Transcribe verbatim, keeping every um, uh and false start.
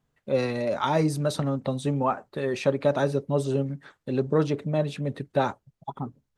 آه، عايز مثلا تنظيم وقت، آه، شركات عايزه تنظم البروجكت مانجمنت بتاعها.